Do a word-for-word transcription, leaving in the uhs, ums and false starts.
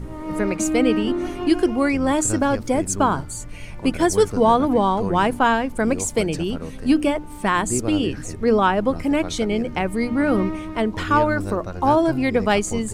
From Xfinity, you could worry less about dead spots. Because with wall-to-wall Wi-Fi from Xfinity, you get fast speeds, reliable connection in every room, and power for all of your devices